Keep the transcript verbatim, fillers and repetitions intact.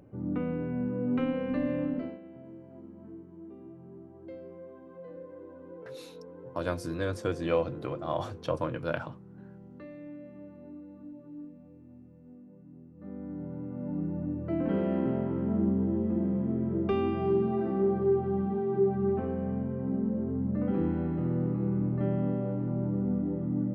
好像是那个车子有很多，然后交通也不太好。